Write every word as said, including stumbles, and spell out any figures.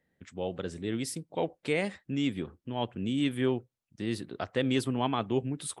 futebol brasileiro, isso em qualquer nível, no alto nível, desde, até mesmo no amador, muitos